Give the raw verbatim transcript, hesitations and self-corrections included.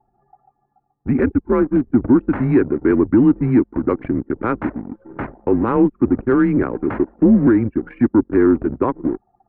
The enterprise's diversity and availability of production capacities allows for the carrying out of the full range of ship repairs and dock work